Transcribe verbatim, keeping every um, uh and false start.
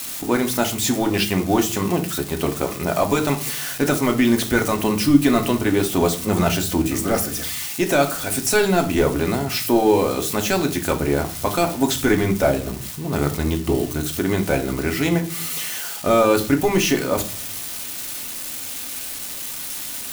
Поговорим с нашим сегодняшним гостем, ну, это, кстати, не только об этом. Это автомобильный эксперт Антон Чуйкин. Антон, приветствую вас в нашей студии. Здравствуйте. Итак, официально объявлено, что с начала декабря, пока в экспериментальном, ну, наверное, недолго, экспериментальном режиме, э, при помощи